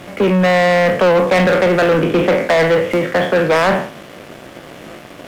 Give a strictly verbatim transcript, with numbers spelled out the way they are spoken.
την, το Κέντρο Περιβαλλοντικής Εκπαίδευσης Καστοριάς,